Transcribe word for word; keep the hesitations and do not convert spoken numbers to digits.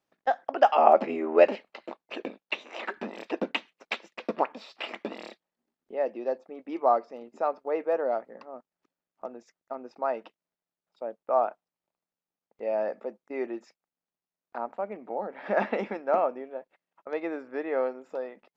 I'm gonna argue you with. Yeah, dude, that's me beatboxing. It sounds way better out here, huh? On this on this mic. So I thought. Yeah, but dude, it's I'm fucking bored. I don't even know, dude. I'm making this video and it's like